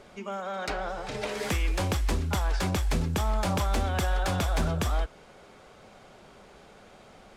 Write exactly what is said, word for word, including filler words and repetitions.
दीवाना